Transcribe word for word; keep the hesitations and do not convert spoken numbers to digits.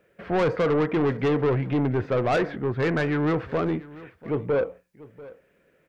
Before I started working with Gabriel, he gave me this advice. He goes, hey man, you're real funny. He goes, but